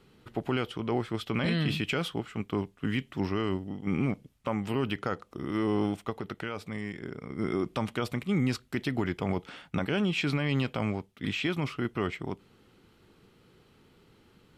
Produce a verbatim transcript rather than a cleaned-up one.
Популяцию удалось восстановить, mm. и сейчас, в общем-то, вид уже, ну, там вроде как в какой-то красной, там в красной книге несколько категорий, там вот на грани исчезновения, там вот исчезнувшие и прочее. Вот.